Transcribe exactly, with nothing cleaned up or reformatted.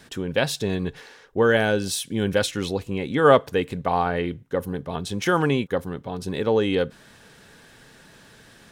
to invest in. Whereas, you know, investors looking at Europe, they could buy government bonds in Germany, government bonds in Italy. Uh,